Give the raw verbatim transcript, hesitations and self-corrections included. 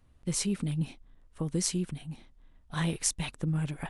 This evening, for this evening, I expect the murderer.